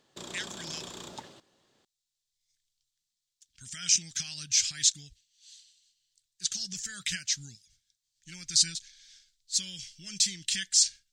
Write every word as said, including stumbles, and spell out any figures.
every level. Professional, college, high school. It's called the fair catch rule. You know what this is? So one team kicks,